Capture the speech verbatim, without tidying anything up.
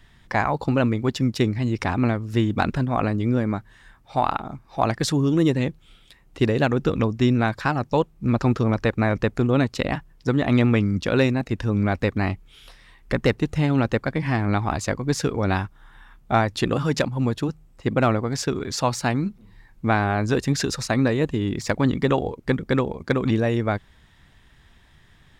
cáo không phải là mình có chương trình hay gì cả, mà là vì bản thân họ là những người mà họ họ là cái xu hướng nó như thế. Thì đấy là đối tượng đầu tiên là khá là tốt, mà thông thường là tệp này là tệp tương đối là trẻ, giống như anh em mình trở lên á, thì thường là tệp này. Cái tệp tiếp theo là tệp các khách hàng là họ sẽ có cái sự gọi là à, chuyển đổi hơi chậm hơn một chút, thì bắt đầu là có cái sự so sánh, và dựa trên sự so sánh đấy á, thì sẽ có những cái độ cái, cái độ cái độ delay và